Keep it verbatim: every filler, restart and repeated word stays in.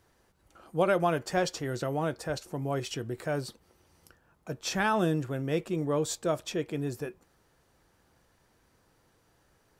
what I want to test here is I want to test for moisture, because a challenge when making roast stuffed chicken is that